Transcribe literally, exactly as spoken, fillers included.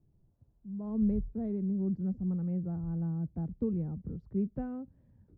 Bon vespre i benvinguts una setmana més a la tertúlia proscrita.